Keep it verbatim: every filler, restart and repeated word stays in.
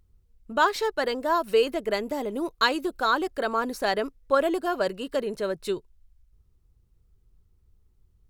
భాషాపరంగా వేద గ్రంథాలను ఐదు కాలక్రమానుసారం పొరలుగా వర్గీకరించవచ్చు.